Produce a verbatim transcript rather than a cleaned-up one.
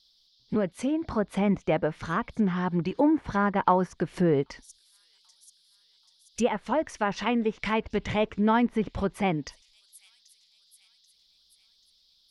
Nur zehn Prozent der Befragten haben die Umfrage ausgefüllt. Die Erfolgswahrscheinlichkeit beträgt neunzig Prozent.